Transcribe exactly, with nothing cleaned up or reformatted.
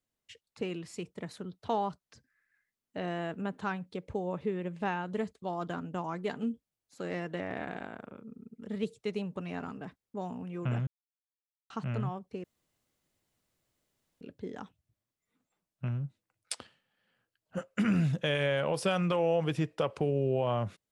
till sitt resultat eh, med tanke på hur vädret var den dagen, så är det riktigt imponerande vad hon gjorde. Mm. Hatten mm. av till Pia. Mm. eh, och sen då om vi tittar på